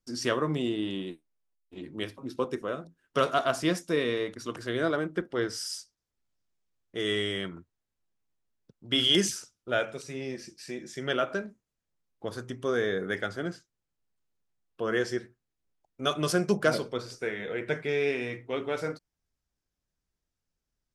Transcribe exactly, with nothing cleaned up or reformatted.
si abro mi, mi, mi Spotify, ¿verdad? Pero a- así este, que es lo que se viene a la mente, pues, eh, Biggies, la neta sí, sí, sí, sí me laten con ese tipo de, de canciones, podría decir. No, no sé en tu caso, pues, este, ahorita qué, cuál, cuál es